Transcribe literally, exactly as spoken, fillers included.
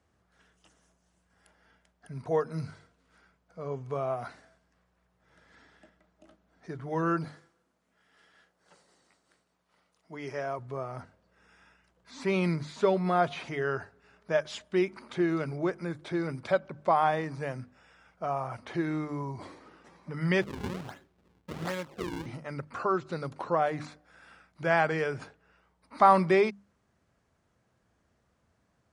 important of uh, His Word. We have uh, seen so much here that speak to and witness to and testifies and uh, to the mission, the ministry, and the person of Christ that is foundation.